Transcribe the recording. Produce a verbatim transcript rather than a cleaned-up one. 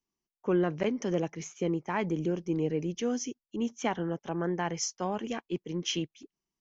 Con l'avvento della cristianità e degli ordini religiosi iniziarono a tramandare storia e principi